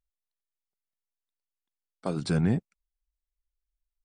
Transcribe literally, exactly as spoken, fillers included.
Pel gener,